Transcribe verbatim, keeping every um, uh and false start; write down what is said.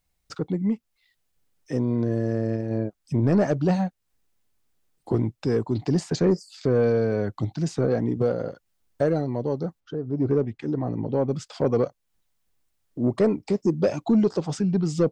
اسقاط نجمي ان ان انا قبلها كنت كنت لسه شايف كنت لسه يعني بقى قاري عن الموضوع ده، شايف فيديو كده بيتكلم عن الموضوع ده باستفاضه بقى، وكان كاتب بقى كل التفاصيل دي بالظبط.